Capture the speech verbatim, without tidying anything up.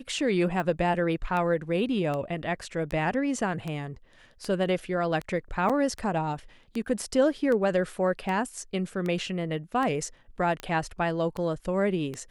Make sure you have a battery-powered radio and extra batteries on hand so that if your electric power is cut off, you could still hear weather forecasts, information, and advice broadcast by local authorities.